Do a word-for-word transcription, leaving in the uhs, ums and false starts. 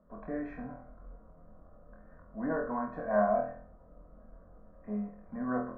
application, we are going to add a new replication